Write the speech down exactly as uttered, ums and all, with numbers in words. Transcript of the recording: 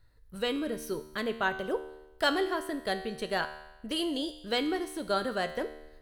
వెన్మురసు అనే పాటలో కమల్ హాసన్ కనిపించగా, దీన్ని వెన్మరస్సు గౌరవార్థం